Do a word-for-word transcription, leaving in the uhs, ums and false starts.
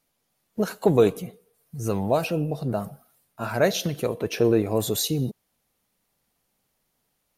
— Легковиті, — завважив Богдан, а гречники оточили його з усіх боків.